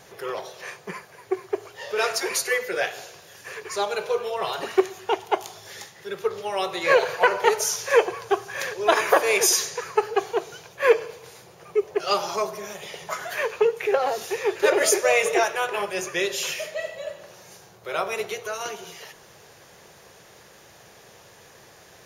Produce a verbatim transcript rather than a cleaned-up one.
Girl. But I'm too extreme for that. So I'm going to put more on. I'm going to put more on the uh, armpits. A little on the face. Oh, God. Oh, God. Pepper spray's got nothing on this bitch. But I'm going to get the...